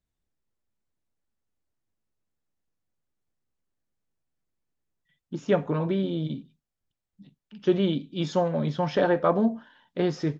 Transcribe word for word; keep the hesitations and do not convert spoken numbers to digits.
Ici en Colombie, je te dis, ils sont, ils sont chers et pas bons. Et c'est